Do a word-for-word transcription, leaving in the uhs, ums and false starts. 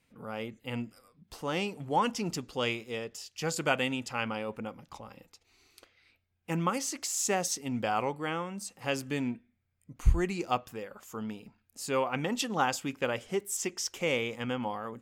right? And playing, wanting to play it just about any time I open up my client. And my success in Battlegrounds has been pretty up there for me. So I mentioned last week that I hit six K M M R,